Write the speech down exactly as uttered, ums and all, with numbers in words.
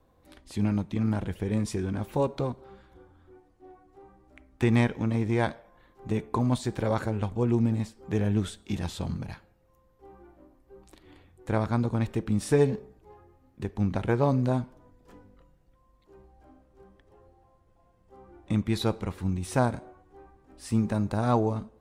Si uno no tiene una referencia de una foto, tener una idea de cómo se trabajan los volúmenes de la luz y la sombra. Trabajando con este pincel de punta redonda, empiezo a profundizar sin tanta agua,